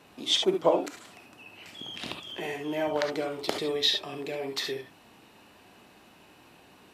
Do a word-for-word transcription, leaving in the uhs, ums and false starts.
your squid pole. And now what I'm going to do is I'm going to